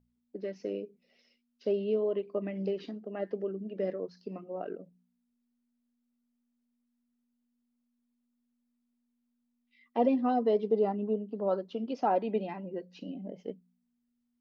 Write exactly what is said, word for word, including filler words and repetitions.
जैसे चाहिए हो रिकमेंडेशन तो मैं तो बोलूंगी बेरोज की मंगवा लो। अरे हाँ, वेज बिरयानी भी उनकी बहुत अच्छी, उनकी सारी बिरयानी अच्छी हैं वैसे।